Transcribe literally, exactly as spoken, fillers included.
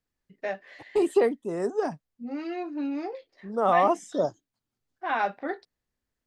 Tem certeza? Uhum. Mas Nossa! ah, por